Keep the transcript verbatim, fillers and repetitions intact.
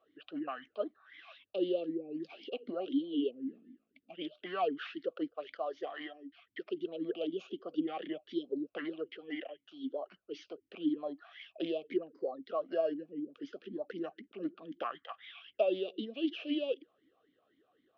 Ai, ai, ai. Ai, ai, ai, ai. E poi, ai, ai, ai. Ai, è uscito poi qualcosa, ai, ai. Più che di memorialistico, di narrativo, io parlo più narrativo. E questo primo, ai, ai, primo incontro, ai, ai, ai, questa prima, prima, prima puntata. Ai, invece, ai,